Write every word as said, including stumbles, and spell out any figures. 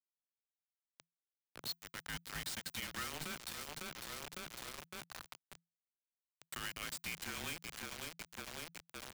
three sixty around it, around it, around it, around it. Very nice detailing, detailing, detailing, detailing.